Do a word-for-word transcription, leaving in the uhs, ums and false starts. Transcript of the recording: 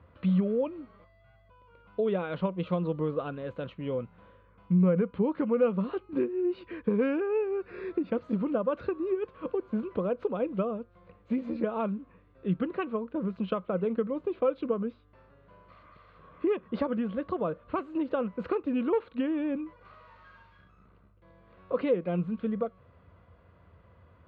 Spion? Oh ja, er schaut mich schon so böse an, er ist ein Spion. Meine Pokémon erwarten dich. Ich habe sie wunderbar trainiert und sie sind bereit zum Einsatz. Sieh sie dir an. Ich bin kein verrückter Wissenschaftler, denke bloß nicht falsch über mich. Hier, ich habe dieses Elektroball. Fass es nicht an, es könnte in die Luft gehen. Okay, dann sind wir lieber...